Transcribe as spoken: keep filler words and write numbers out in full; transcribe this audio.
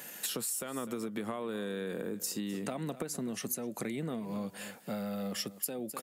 Що сцена, де забігали ці... Там написано, що це Україна, що це